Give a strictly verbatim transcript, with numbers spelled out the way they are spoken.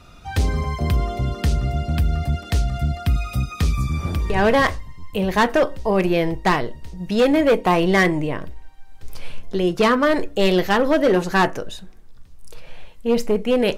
Y ahora el gato oriental. Viene de Tailandia. Le llaman el galgo de los gatos. Este tiene